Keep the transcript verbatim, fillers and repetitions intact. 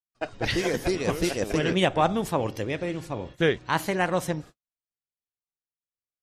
Sigue, sigue, sigue. Bueno, mira, pues hazme un favor, te voy a pedir un favor. Sí. Haz el arroz en